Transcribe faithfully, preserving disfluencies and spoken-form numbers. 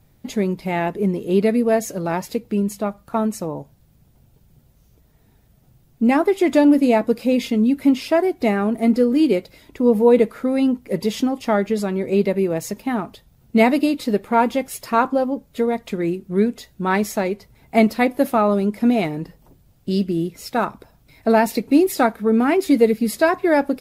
Monitoring tab in the A W S Elastic Beanstalk console. Now that you're done with the application, you can shut it down and delete it to avoid accruing additional charges on your A W S account. Navigate to the project's top-level directory, root my site, and type the following command, E B stop. Elastic Beanstalk reminds you that if you stop your application